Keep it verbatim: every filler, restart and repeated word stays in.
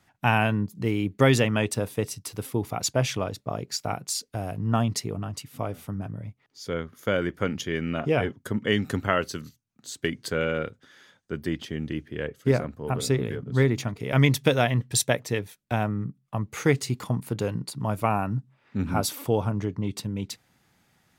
And the Brose motor fitted to the full fat Specialized bikes, that's uh, ninety or ninety-five from memory. So fairly punchy in that, yeah. in comparative speak to the detuned D P eight, for yeah, example. Yeah, absolutely. Really chunky. I mean, to put that in perspective, um, I'm pretty confident my van mm-hmm. has four hundred Newton meter.